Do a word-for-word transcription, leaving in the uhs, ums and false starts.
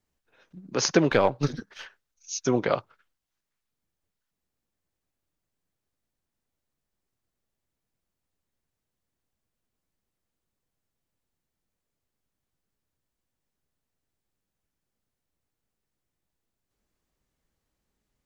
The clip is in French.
Bah, c'était mon cas, hein. C'était mon cas.